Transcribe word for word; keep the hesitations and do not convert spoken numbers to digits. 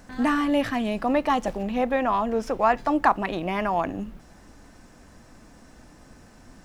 ได้เลยค่ะยังไงก็ไม่ไกลจากกรุงเทพด้วยเนาะรู้สึกว่าต้องกลับมาอีกแน่นอน